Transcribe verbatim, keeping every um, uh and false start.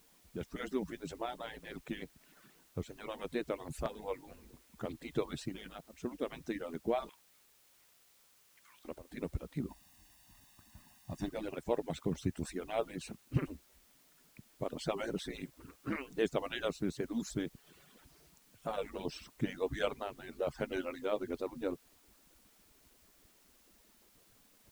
Después de un fin de semana en el que la señora Batet ha lanzado algún cantito de sirena absolutamente inadecuado, y por otra parte inoperativo, acerca de reformas constitucionales para saber si de esta manera se seduce a los que gobiernan en la Generalidad de Cataluña.